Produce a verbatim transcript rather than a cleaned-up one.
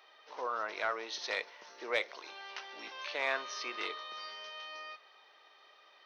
coronary arteries directly. We can see the